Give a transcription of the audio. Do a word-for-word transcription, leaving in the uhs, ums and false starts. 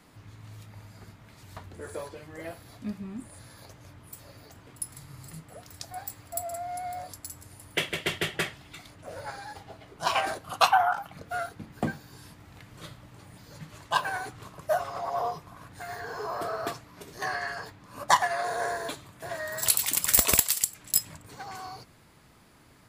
They're felt over yet? Mm-hmm.